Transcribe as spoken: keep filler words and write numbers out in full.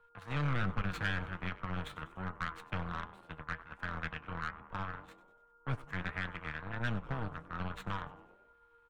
As the young man put his hand through the uppermost of the four brass steel knobs to the right of the foundation door, he paused, withdrew the hand again, and then pulled at the lowest knob.